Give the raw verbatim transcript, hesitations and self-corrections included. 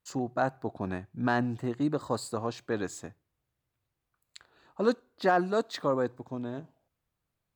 صحبت بکنه، منطقی به خواسته هاش برسه. حالا جلاد چیکار باید بکنه؟